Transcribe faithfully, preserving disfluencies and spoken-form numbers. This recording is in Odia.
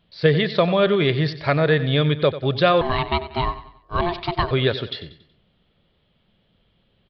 ସେହି ସମୟରୁ ଏହି ସ୍ଥାନରେ ନିୟମିତ ପୂଜା ଓ ନୈବେଦ୍ୟ ଅନୁଷ୍ଠିତ ହୋଇ ଆସୁଛି।